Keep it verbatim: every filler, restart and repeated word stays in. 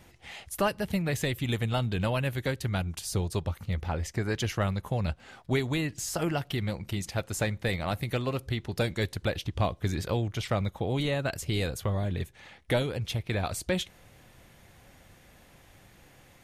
It's like the thing they say if you live in London. Oh, I never go to Madame Tussauds or Buckingham Palace because they're just round the corner. We're, we're so lucky in Milton Keynes to have the same thing. And I think a lot of people don't go to Bletchley Park because it's all just round the corner. Oh, yeah, that's here. That's where I live. Go and check it out, especially...